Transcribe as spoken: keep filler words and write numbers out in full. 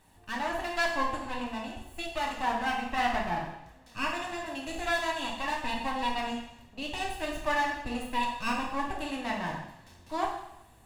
అనవసరంగా కోర్టుకు వెళ్ళిందని సిట్ అధికారులు అభిప్రాయపడ్డారు. ఆమెను మేము నిందితురాలని ఎక్కడా పేర్కొనలేమని, డీటెయిల్స్ తెలుసుకోవడానికి పిలిస్తే ఆమె కోర్టుకు వెళ్ళిందన్నారు. కోర్టు